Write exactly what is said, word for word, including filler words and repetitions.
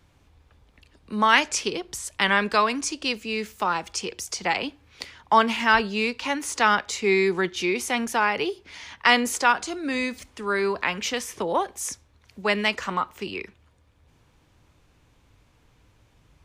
my tips, and I'm going to give you five tips today on how you can start to reduce anxiety and start to move through anxious thoughts when they come up for you.